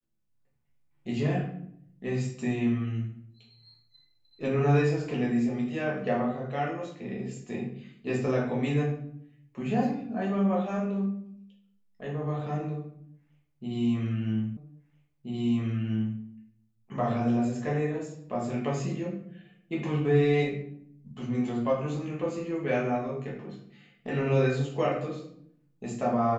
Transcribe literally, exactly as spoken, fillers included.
Y ya, este, mm, en una de esas que le dice a mi tía, ya baja Carlos, que este, ya está la comida. Pues ya, Sí. ahí va bajando, ahí va bajando. Y, mm, y mm, baja de las escaleras, pasa el pasillo y pues ve, pues mientras va cruzando el pasillo, ve al lado que pues en uno de esos cuartos estaba